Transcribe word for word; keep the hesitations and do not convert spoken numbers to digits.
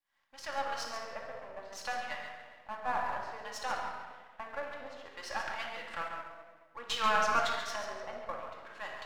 Mister Lovelace knows everything that is done here, and that as soon as done, and great mischief is apprehended from him, which you are as much concerned as anybody to prevent.